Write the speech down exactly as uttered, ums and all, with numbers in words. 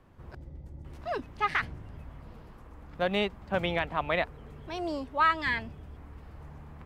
อืมใช่ค่ะแล้วนี่เธอมีงานทำไหมเนี่ยไม่มีว่างงาน